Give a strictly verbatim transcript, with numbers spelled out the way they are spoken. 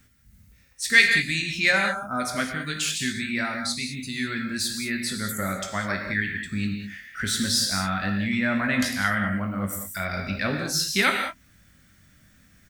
It's great to be here. Uh, it's my privilege to be um, speaking to you in this weird sort of uh, twilight period between Christmas uh, and New Year. My name's Aaron. I'm one of uh, the elders here.